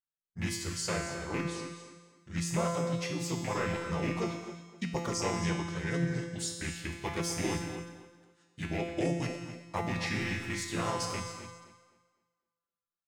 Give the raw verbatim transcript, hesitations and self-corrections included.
Мистер Саймон Ройс весьма отличился в моральных науках и показал необыкновенные успехи в богословии. Его опыт обучения христианскому